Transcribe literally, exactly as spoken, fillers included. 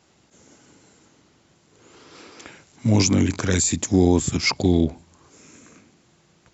можно ли красить волосы в школу